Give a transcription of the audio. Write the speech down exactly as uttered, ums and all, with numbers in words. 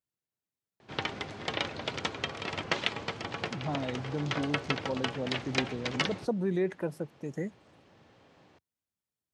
हाँ एकदम दूर थी कॉलेज वालों की भी तैयारी, मतलब सब रिलेट कर सकते थे।